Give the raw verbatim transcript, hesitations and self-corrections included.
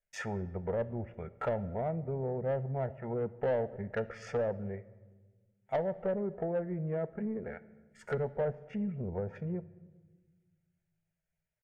свой добродушно командовал, размахивая палкой, как саблей. А во второй половине апреля скоропостижно во сне